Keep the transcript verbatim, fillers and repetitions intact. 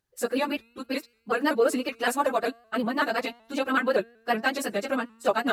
सक्रिय मीठ, toothpaste, Bergner borosilicate glass water bottle आणि मन्ना तागाचे तुझे प्रमाण बदल कारण त्यांचे सध्याचे प्रमाण स्टॉकात ना.